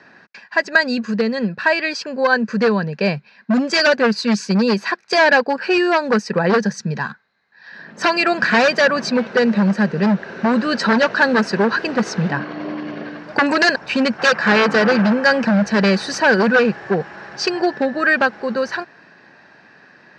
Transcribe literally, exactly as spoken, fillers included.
하지만 이 부대는 파일을 신고한 부대원에게 문제가 될 수 있으니 삭제하라고 회유한 것으로 알려졌습니다. 성희롱 가해자로 지목된 병사들은 모두 전역한 것으로 확인됐습니다. 공군은 뒤늦게 가해자를 민간 경찰에 수사 의뢰했고 신고 보고를 받고도 상